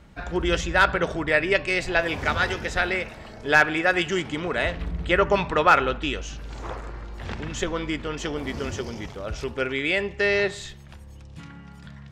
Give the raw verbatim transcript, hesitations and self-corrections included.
curiosidad, pero juraría que es la del caballo que sale la habilidad de Yui Kimura, ¿eh? Quiero comprobarlo, tíos. Un segundito, un segundito, un segundito. A los supervivientes...